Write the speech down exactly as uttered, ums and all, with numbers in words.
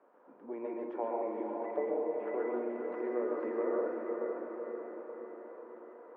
We need to talk three zero zero.